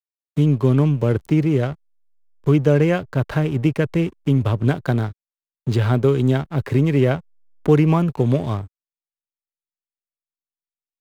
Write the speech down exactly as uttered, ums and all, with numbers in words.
ᱤᱧ ᱜᱚᱱᱚᱝ ᱵᱟᱹᱲᱛᱤ ᱨᱮᱭᱟᱜ ᱦᱩᱭ ᱫᱟᱲᱮᱭᱟᱜ ᱠᱟᱛᱷᱟ ᱤᱫᱤ ᱠᱟᱛᱮ ᱤᱧ ᱵᱷᱟᱵᱽᱱᱟᱜ ᱠᱟᱱᱟ, ᱡᱟᱦᱟᱸ ᱫᱚ ᱤᱧᱟᱹᱜ ᱟᱹᱠᱷᱨᱤᱧ ᱨᱮᱭᱟᱜ ᱯᱚᱨᱤᱢᱟᱱ ᱠᱚᱢᱚᱜᱼᱟ ᱾